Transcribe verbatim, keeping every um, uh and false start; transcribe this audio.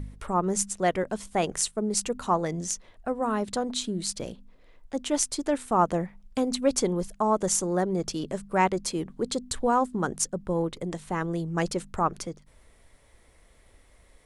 promised letter of thanks from Mister Collins arrived on Tuesday, addressed to their father and written with all the solemnity of gratitude which a twelve months' abode in the family might have prompted.